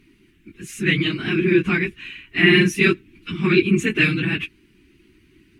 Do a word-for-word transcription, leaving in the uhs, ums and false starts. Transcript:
svängen överhuvudtaget. Eh, så jag har väl insett det under det här